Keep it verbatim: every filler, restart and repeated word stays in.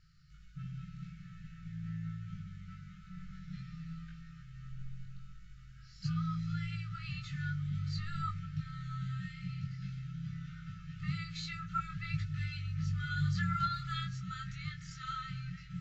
Picture perfect fading smiles are all that's left inside.